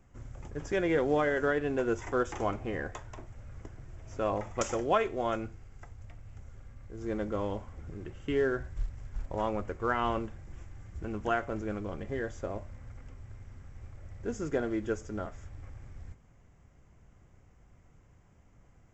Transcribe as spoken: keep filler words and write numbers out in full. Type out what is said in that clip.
it's going to get wired right into this first one here. So, but the white one is going to go into here along with the ground, and the black one's going to go into here. So this is going to be just enough.